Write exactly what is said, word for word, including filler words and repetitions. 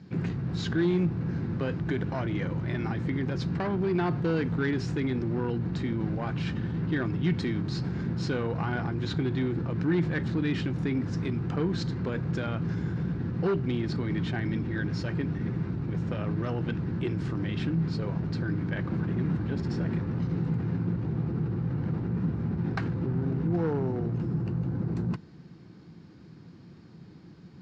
screen, but good audio, and I figured that's probably not the greatest thing in the world to watch here on the YouTubes. So I, I'm just going to do a brief explanation of things in post, but uh, old me is going to chime in here in a second with uh, relevant information, so I'll turn you back over to him for just a second. Whoa.